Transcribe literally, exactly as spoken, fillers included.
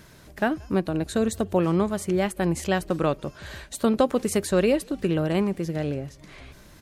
με τον εξόριστο Πολωνό βασιλιά Στανισλάς τον Πρώτο, στον τόπο της εξορίας του, τη Λορένη της Γαλλίας.